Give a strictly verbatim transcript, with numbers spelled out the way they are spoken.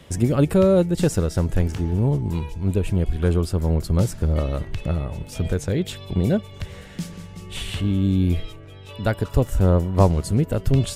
Adică de ce să lăsăm Thanksgiving-ul? Îmi dă și mie prilejul să vă mulțumesc că a, sunteți aici cu mine și dacă tot v-a mulțumit, atunci